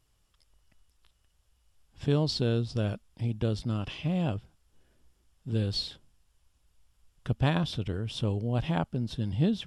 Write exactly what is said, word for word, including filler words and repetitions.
Phil says that he does not have this capacitor, so what happens in his